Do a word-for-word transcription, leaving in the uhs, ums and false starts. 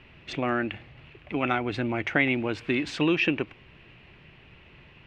learned when I was in my training was the solution to